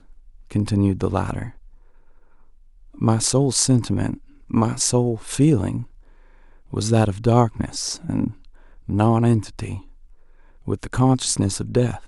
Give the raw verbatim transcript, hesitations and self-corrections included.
continued the latter. My sole sentiment, my sole feeling, was that of darkness and non-entity, with the consciousness of death.